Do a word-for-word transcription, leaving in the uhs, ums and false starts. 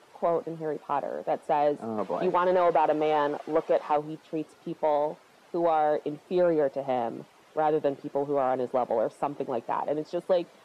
quote in Harry Potter that says, oh, boy. You want to know about a man, look at how he treats people who are inferior to him rather than people who are on his level, or something like that. And it's just like,